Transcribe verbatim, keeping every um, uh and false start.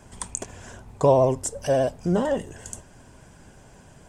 called uh, no.